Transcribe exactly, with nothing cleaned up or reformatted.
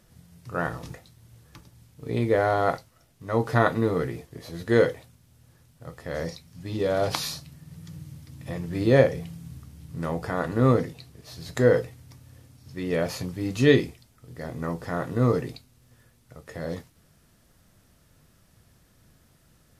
ground. We got no continuity. This is good. Okay, V S and V A. No continuity. This is good. V S and V G. We got no continuity. Okay.